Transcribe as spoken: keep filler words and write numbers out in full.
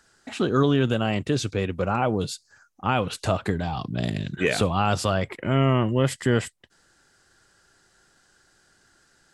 actually earlier than I anticipated, but I was I was tuckered out, man. Yeah. So I was like, uh, let's just